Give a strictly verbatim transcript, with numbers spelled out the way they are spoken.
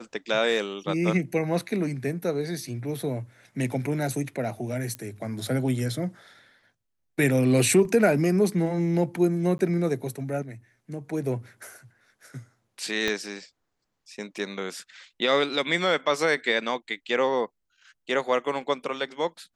el teclado y el ratón. Sí, por más que lo intento, a veces incluso me compré una Switch para jugar este cuando salgo y eso, pero los shooters al menos no, no puedo, no termino de acostumbrarme, no puedo. Sí, sí, sí entiendo eso. Yo lo mismo me pasa de que no, que quiero, quiero jugar con un control de Xbox,